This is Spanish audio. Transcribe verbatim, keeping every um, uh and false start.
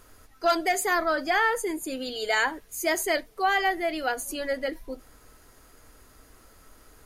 Con desarrollada sensibilidad, se acercó a las derivaciones del futuro.